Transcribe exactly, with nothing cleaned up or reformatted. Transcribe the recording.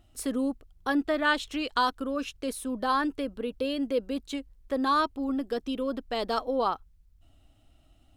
सरूप अंतर्राश्ट्री आक्रोश ते सूडान ते ब्रिटेन दे बिच्च तनाऽपूर्ण गतिरोध पैदा होआ।